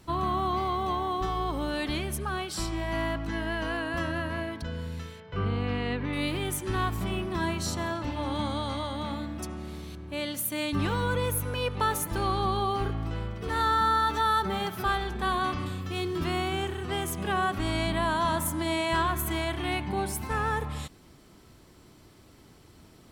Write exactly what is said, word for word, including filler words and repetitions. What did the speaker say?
Lord is my shepherd, there is nothing I shall want. El Señor es mi pastor, nada me falta, en verdes praderas me hace recostar.